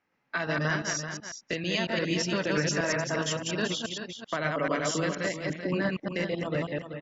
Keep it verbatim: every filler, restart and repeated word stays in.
Además, tenía previsto regresar a Estados Unidos para probar suerte en una telenovela.